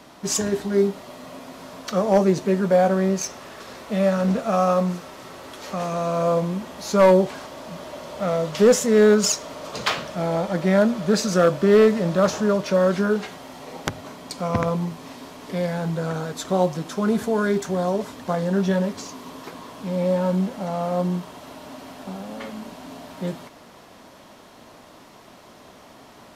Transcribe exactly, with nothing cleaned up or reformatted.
safely, uh, all these bigger batteries. And um, um, so uh, this is, uh, again, this is our big industrial charger. Um, and uh, it's called the twenty-four A twelve by Energenics. And um, um, it